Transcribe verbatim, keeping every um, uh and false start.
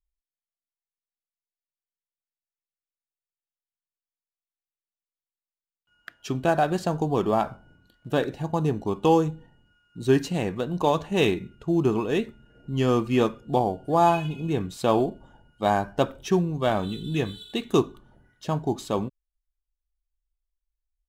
Chúng ta đã viết xong câu mở đoạn. Vậy theo quan điểm của tôi, giới trẻ vẫn có thể thu được lợi ích nhờ việc bỏ qua những điểm xấu và tập trung vào những điểm tích cực trong cuộc sống.